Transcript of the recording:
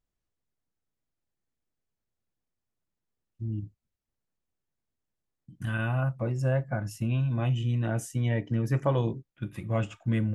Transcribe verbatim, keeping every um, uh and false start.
Hum. Ah, pois é, cara, sim, imagina, assim, é que nem você falou, tu te- gosta de comer